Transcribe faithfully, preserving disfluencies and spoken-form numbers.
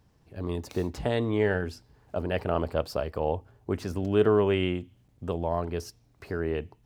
I mean, it's been ten years of an economic upcycle, which is literally the longest period